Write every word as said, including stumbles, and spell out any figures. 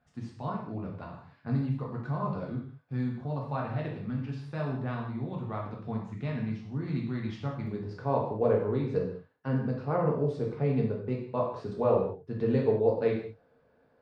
despite all of that. And then you've got Ricciardo, who qualified ahead of him and just fell down the order out of the points again, and he's really, really struggling with his car for whatever reason. And McLaren are also paying him the big bucks as well to deliver what they